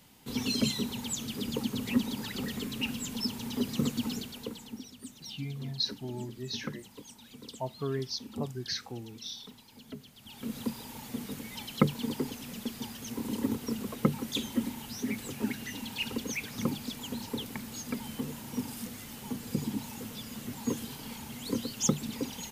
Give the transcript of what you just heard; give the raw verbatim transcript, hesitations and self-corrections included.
Union School District operates public schools.